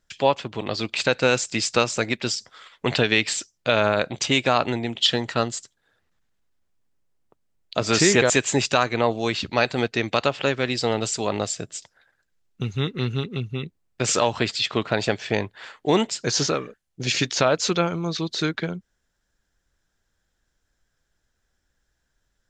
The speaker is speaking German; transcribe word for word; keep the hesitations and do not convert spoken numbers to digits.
sportverbunden. Also du kletterst, dies, das, dann gibt es unterwegs äh, einen Teegarten, in dem du chillen kannst. Also es ist jetzt, Teegarten. jetzt nicht da genau, wo ich meinte mit dem Butterfly Valley, sondern das ist woanders jetzt. Mhm, mhm, mhm. Das ist auch richtig cool, kann ich empfehlen. Und Ist es aber, wie viel zahlst du da immer so circa?